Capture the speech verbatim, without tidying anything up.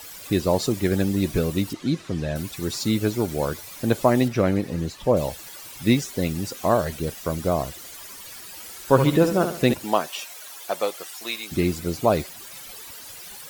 He has also given him the ability to eat from them, to receive his reward, and to find enjoyment in his toil. These things are a gift from God. For he does not think much about the fleeting days of his life.